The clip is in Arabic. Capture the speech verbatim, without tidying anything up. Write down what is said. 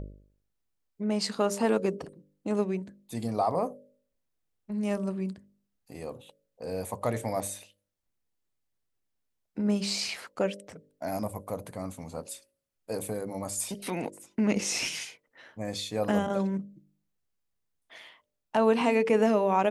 ماشي خلاص، حلو جدا. يلا بينا. تيجي نلعبها. يلا بينا. يلا. آه، فكري في ممثل. ماشي فكرت. آه، انا فكرت كمان في مسلسل. آه، في ممثل. في م... ماشي. ماشي يلا ابدأ. أم... أول حاجة كده، هو عربي؟